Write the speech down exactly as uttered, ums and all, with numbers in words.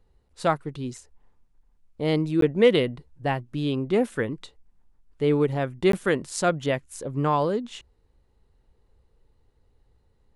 Socrates: And you admitted that being different, they would have different subjects of knowledge?